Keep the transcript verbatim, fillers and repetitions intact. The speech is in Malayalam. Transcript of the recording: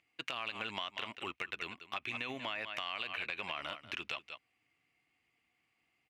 താളങ്ങൾ മാത്രം ഉൾപ്പെട്ടതും അഭിന്നവുമായ താളഘടകമാണ് ദ്രുതം.